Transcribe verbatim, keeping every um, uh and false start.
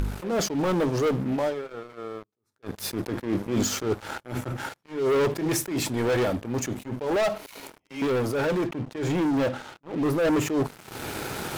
Наш у мене вже має, так сказати, такий більш оптимістичний варіант, тому що купола і взагалі тут тяжіння, ну, ми знаємо, що